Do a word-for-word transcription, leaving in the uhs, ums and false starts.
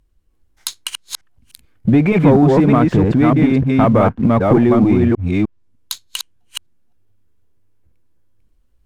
begin for Wuse Market wey dey about Makole Way.